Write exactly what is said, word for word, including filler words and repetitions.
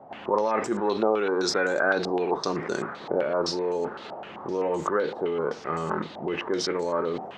what a lot of people have noted is that it adds a little something. It adds a little, a little grit to it, um, which gives it a lot of